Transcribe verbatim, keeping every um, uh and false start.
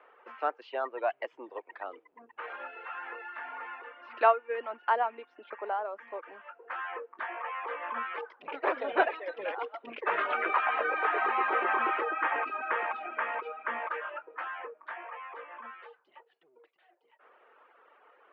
zwanzig Jahren sogar Essen drucken kann. Ich glaube, wir würden uns alle am liebsten Schokolade ausdrucken.